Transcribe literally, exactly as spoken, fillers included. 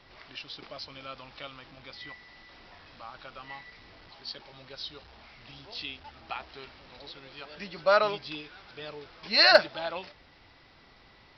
les choses se passent, on est là dans le calme avec mon gars sûr, Barakadama, spécial pour mon gars sûr, D J Battle, vous comprenez ce que je veux dire? D J Battle, D J Battle, yeah. D J Battle.